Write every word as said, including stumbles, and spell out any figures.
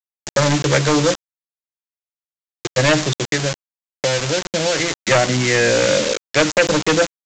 فاهم انت بقى الجو ده تنافس وكده. فلذلك هو ايه يعني جت فتره كده